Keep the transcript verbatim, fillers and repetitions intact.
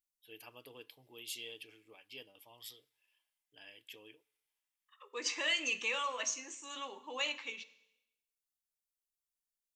所以他们都会通过一些就是软件的方式来交友。我觉得你给了我新思路，我也可以。